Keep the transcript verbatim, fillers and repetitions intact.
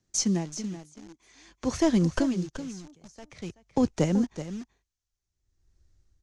pour faire une communication consacrée au thème